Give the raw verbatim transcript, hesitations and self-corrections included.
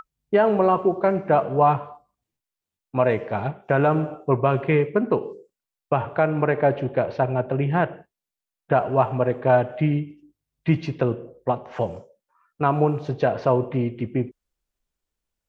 yang melakukan dakwah mereka dalam berbagai bentuk. Bahkan mereka juga sangat terlihat dakwah mereka di digital platform. Namun sejak Saudi dipimpin